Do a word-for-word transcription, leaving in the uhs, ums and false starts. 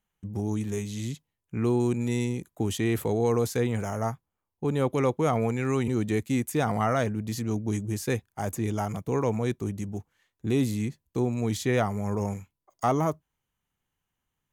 ìbò ilẹ̀ yìí ló ní kò ṣeé fọwọ́ rọ́ sẹ́yìn rárá. Ó ní ọpẹ́lọpẹ́ àwọn oníròyìn ò jẹ́ kí etí àwọn ará ìlú di sí gbogbo ìgbésẹ̀ àti ìlànà tó rọ̀ mọ́ ètò ìdìbò léyìí tó mú iṣẹ́ àwọn rọrùn.